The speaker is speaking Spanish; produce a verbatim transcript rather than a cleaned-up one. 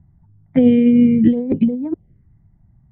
Eh, le, le llaman